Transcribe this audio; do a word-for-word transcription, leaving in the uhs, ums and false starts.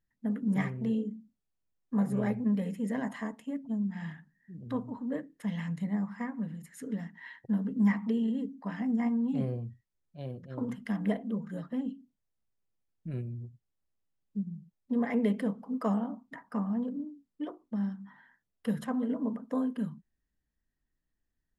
nó bị nhạt ừ. đi. Mặc dù ừ. anh đấy thì rất là tha thiết nhưng mà ừ. tôi cũng không biết phải làm thế nào khác, bởi vì thực sự là nó bị nhạt đi quá nhanh ấy. Ừ. Ừ. Không thể cảm nhận đủ được ấy. Ừ. Ừ. Nhưng mà anh đấy kiểu cũng có đã có những lúc mà kiểu trong những lúc mà bọn tôi kiểu